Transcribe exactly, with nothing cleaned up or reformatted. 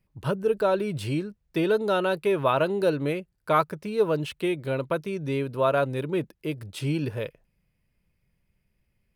भद्रकाली झील तेलंगाना के वारंगल में काकतीय वंश के गणपति देव द्वारा निर्मित एक झील है।